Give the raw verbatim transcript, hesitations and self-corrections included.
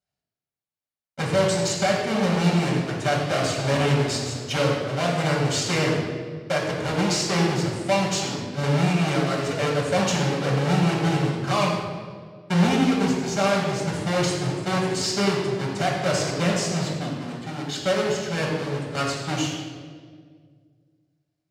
The folks expecting the media to protect us from any of this is a joke. I want you to understand that the police state is a function, and the media is a function of the media being become. The media was designed as the first and fourth state to protect us against these people, to expose trampling of the Constitution.